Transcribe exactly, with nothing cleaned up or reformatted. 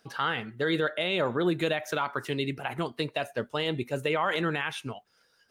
time. They're either A, a really good exit opportunity, but I don't think that's their plan because they are international.